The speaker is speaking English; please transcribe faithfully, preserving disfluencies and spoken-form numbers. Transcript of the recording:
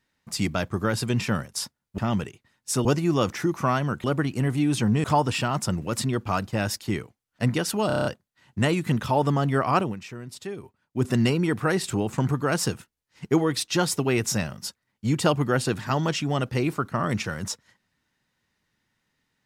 To you by Progressive Insurance. Comedy. So whether you love true crime or celebrity interviews or news, call the shots on what's in your podcast queue. And guess what? Now you can call them on your auto insurance too with the Name Your Price tool from Progressive. It works just the way it sounds. You tell Progressive how much you want to pay for car insurance.